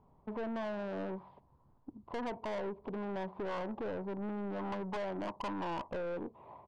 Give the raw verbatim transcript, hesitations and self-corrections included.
Además, sujeto de discriminación, que es un niño muy bueno como él,